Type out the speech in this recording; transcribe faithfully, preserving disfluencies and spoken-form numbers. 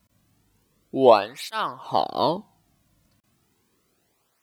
晚上好